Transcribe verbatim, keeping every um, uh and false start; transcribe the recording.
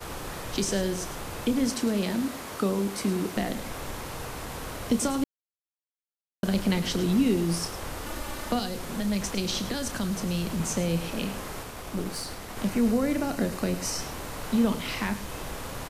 She says, "It is two a.m., go to bed." It's obvious that I can actually use, but the next day she does come to me and say, "Hey, Luz, if you're worried about earthquakes, you don't have